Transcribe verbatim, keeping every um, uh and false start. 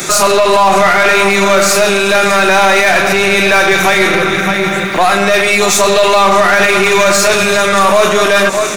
صلى الله عليه وسلم لا يأتي إلا بخير. رأى النبي صلى الله عليه وسلم رجلا